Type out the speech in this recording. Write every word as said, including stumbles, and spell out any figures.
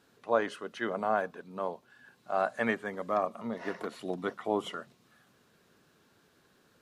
place which you and I didn't know uh, anything about. I'm going to get this a little bit closer.